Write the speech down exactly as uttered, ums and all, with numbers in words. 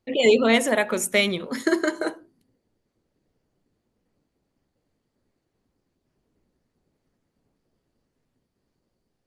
El que dijo eso era costeño.